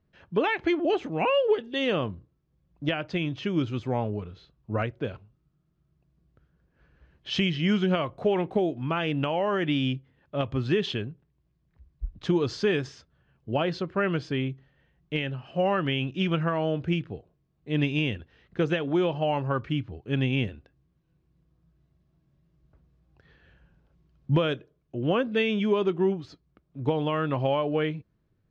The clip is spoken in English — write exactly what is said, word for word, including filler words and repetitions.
Black people, what's wrong with them? Yateen Choose what's wrong with us right there. She's using her quote unquote minority uh, position to assist white supremacy in harming even her own people in the end, because that will harm her people in the end. But one thing you other groups gonna learn the hard way